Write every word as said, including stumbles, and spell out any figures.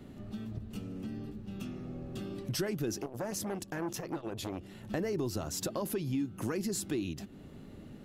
Draper's Investment and Technology enables us to offer you greater speed,